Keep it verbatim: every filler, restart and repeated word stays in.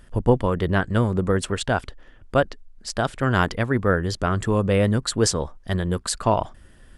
Popopo did not know the birds were stuffed, but, stuffed or not, every bird is bound to obey a Knook's whistle and a Knook's call.